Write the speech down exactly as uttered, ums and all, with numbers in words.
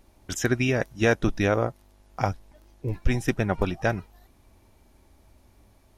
Al tercer día ya tuteaba a un príncipe napolitano.